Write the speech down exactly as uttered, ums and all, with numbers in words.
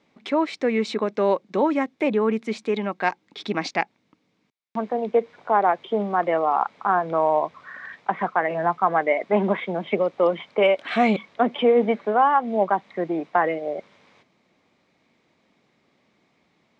教師という仕事をどうやって両立しているのか聞きました。本当に月から金まではあの朝から夜中まで弁護士の仕事をして、はい、休日はもうがっつりバレエ